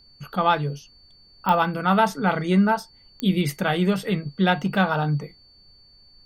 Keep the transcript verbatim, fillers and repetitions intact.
sus caballos, abandonadas las riendas y distraídos en plática galante.